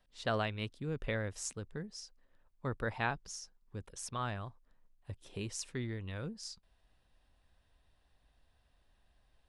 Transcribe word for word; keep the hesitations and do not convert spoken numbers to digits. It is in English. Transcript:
Shall I make you a pair of slippers, or perhaps, with a smile, a case for your nose?